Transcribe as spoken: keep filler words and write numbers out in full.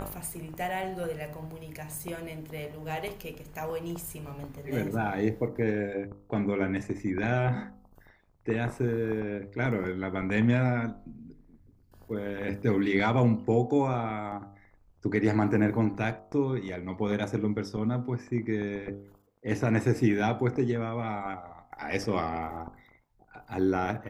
facilitar algo de la comunicación entre lugares que, que está buenísimo, ¿me entendés? Es verdad, y es porque cuando la necesidad te hace, claro, la pandemia pues te obligaba un poco a, tú querías mantener contacto y al no poder hacerlo en persona, pues sí que esa necesidad pues te llevaba a, a eso, a, a la,